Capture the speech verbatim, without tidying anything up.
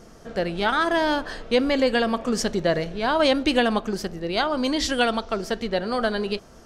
ಯಾರ M L ಎಗಳ ಮಕ್ಕಳು ಸತ್ತಿದ್ದಾರೆ, ಯಾವ ಎಂ ಪಿಗಳ ಮಕ್ಕಳು ಸತ್ತಿದ್ದಾರೆ, ಯಾವ ಮಿನಿಸ್ಟ್ರುಗಳ ಮಕ್ಕಳು ಸತ್ತಿದ್ದಾರೆ ನೋಡ ನನಗೆ.